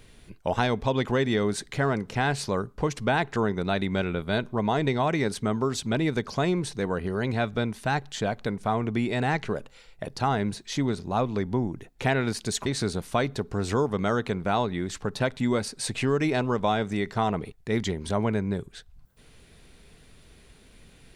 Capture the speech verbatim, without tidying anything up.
Ohio Public Radio's Karen Kassler pushed back during the ninety-minute event, reminding audience members many of the claims they were hearing have been fact-checked and found to be inaccurate. At times, she was loudly booed. Candidates discusses a fight to preserve American values, protect U S security, and revive the economy. Dave James, O N N News.